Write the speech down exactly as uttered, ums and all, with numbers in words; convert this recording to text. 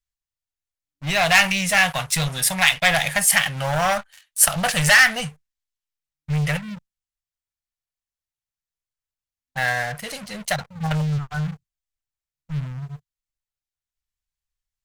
Nghĩ là đang đi ra quảng trường rồi xong lại quay lại khách sạn, nó sợ mất thời gian đi. Mình đang à thế thì cũng chẳng còn. Ừm.